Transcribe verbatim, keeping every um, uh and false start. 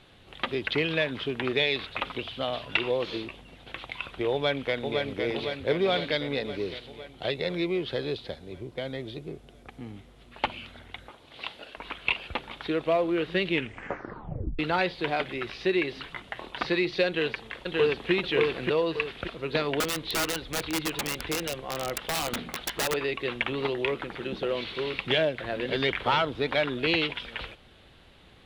The children should be raised, Krishna, devotee. The woman can woman be engaged. Can, everyone can be engaged. I can give you suggestion if you can execute. Hmm. Srila Prabhupada, we were thinking it would be nice to have the cities, city centers for the preachers and those, for example, women, children. It's much easier to maintain them on our farms. That way they can do a little work and produce their own food. Yes, and have in the farms they can live.